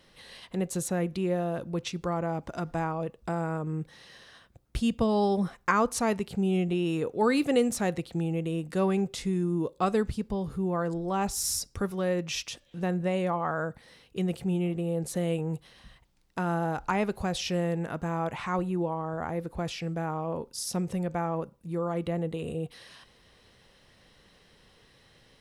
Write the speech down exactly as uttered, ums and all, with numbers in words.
And it's this idea which you brought up about um, people outside the community or even inside the community going to other people who are less privileged than they are in the community and saying, uh, I have a question about how you are. I have a question about something about your identity.